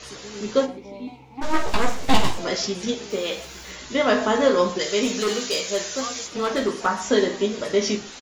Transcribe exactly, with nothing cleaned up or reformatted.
Because but she did that. Then my father was like very blur, look at her, because he wanted to pass her the thing, but then she